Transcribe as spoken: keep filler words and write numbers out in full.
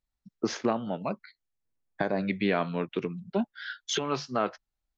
ıslanmamak herhangi bir yağmur durumunda. Sonrasında artık